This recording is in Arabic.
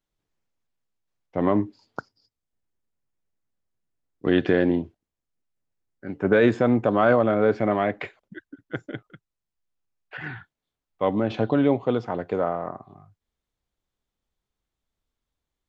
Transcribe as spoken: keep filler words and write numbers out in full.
تمام. وايه تاني؟ انت دايس انت معايا ولا انا دايس انا معاك؟ طب ماشي، هيكون اليوم خلص على كده.